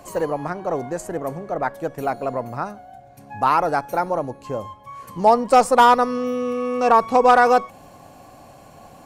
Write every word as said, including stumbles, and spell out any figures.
से ब्रह्मांकर उद्देश्य प्रभुंकर वाक्य थिला कला ब्रह्मा बार यात्रा मोर मुख्य मंच स्नानम रथ बरगत